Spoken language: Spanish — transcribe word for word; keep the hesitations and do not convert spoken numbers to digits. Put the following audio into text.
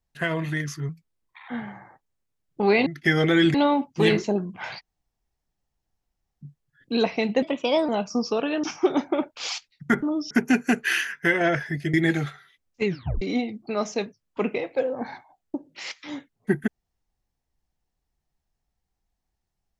Raúl Rizzo. Bueno, Que donar el dinero. pues al- la gente prefiere donar sus órganos. No sé, Ah, qué dinero. sí, no sé por qué, pero